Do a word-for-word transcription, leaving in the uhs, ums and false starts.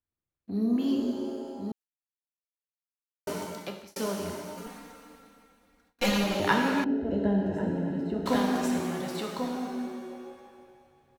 mi, mi episodio. Eh, algo muy importante, señores. Yo como, señores, yo como